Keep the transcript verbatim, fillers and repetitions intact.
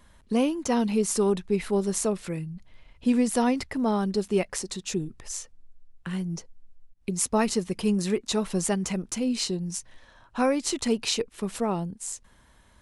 Laying down his sword before the sovereign, he resigned command of the Exeter troops, and, in spite of the king's rich offers and temptations, hurried to take ship for France.